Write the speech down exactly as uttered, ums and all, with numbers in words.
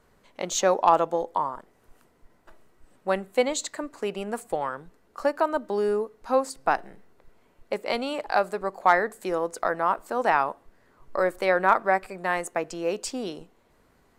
and Show Audible on. When finished completing the form, click on the blue Post button. If any of the required fields are not filled out, or if they are not recognized by D A T,